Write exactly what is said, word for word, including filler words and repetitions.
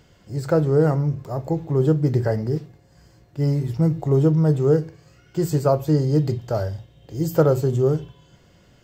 इसका जो है हम आपको क्लोजअप भी दिखाएंगे कि इसमें क्लोजअप में जो है किस हिसाब से ये दिखता है। तो इस तरह से जो है